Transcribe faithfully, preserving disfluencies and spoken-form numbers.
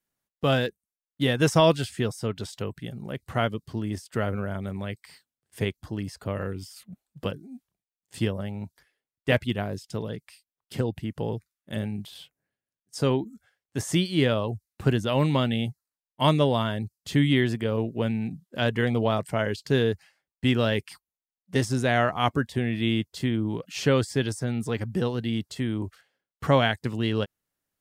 But yeah, this all just feels so dystopian, like private police driving around in like fake police cars, but feeling deputized to like kill people. And so the C E O put his own money on the line two years ago when uh, during the wildfires to be like, this is our opportunity to show citizens like ability to proactively like